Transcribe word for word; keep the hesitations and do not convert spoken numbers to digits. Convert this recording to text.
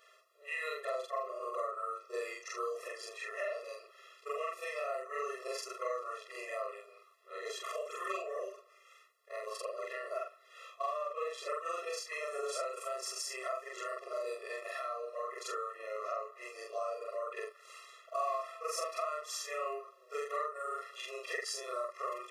you guys probably know gardeners, they drill things into your head, and the one thing that I really miss the gardeners being out in, I guess you call it the real world, and let's don't like hearing that. Uh, but I just I really miss being on the other side of the fence to see how things are implemented and how markets are, you know, how being in live in the market. Uh, but sometimes, you know, the gardener gene kicks in, and I'm prone